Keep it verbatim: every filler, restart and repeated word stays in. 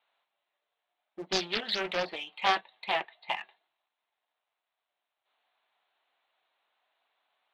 The user does a tap, tap, tap.